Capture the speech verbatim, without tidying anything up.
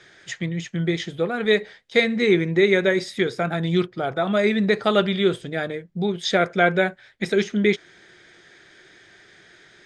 üç bin üç bin beş yüz dolar ve kendi evinde ya da istiyorsan hani yurtlarda ama evinde kalabiliyorsun. Yani bu şartlarda mesela üç bin beş yüz